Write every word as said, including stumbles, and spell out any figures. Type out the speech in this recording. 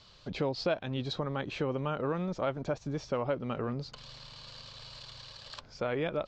which are all set, and you just want to make sure the motor runs. I haven't tested this, so I hope the motor runs. So yeah, that,